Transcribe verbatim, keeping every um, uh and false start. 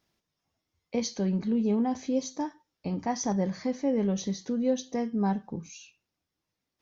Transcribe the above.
Esto incluye una fiesta en casa del jefe de los estudios Ted Marcus.